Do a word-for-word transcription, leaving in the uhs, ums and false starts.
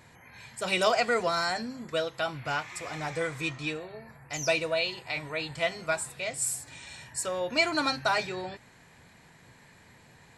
So hello everyone, welcome back to another video. And by the way, I'm Raiden Vasquez. So meron naman tayong